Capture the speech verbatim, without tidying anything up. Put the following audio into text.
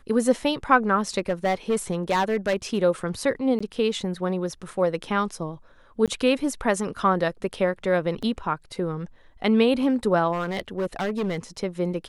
It was a faint prognostic of that hissing gathered by Tito from certain indications when he was before the council, which gave his present conduct the character of an epoch to him, and made him dwell on it with argumentative vindication.